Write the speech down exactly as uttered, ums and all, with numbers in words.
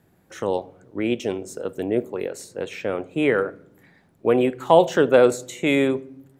central regions of the nucleus, as shown here. When you culture those two